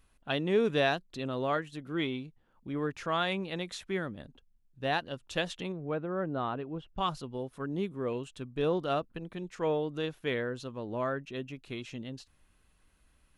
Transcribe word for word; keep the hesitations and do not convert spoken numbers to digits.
I knew that, in a large degree, we were trying an experiment, that of testing whether or not it was possible for Negroes to build up and control the affairs of a large education institution.